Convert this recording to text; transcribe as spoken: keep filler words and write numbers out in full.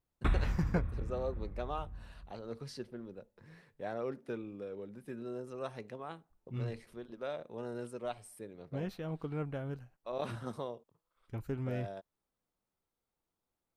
كنت مزوغ من الجامعه عشان اخش الفيلم ده. يعني انا قلت لوالدتي ان انا نازل رايح الجامعه، ربنا امم. يغفر لي بقى، وانا نازل رايح السينما، فاهم؟ ماشي يا عم، كلنا بنعملها. اه. كان فيلم ايه؟